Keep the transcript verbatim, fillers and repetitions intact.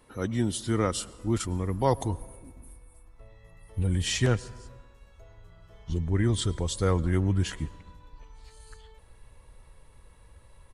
Одиннадцатый раз вышел на рыбалку, на леща, забурился, поставил две удочки.